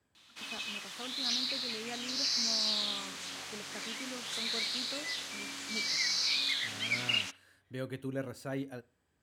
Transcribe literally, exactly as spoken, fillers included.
O sea, me pasó últimamente que leía libros como que los capítulos son cortitos y muchos. Ah, veo que tú le rezáis al,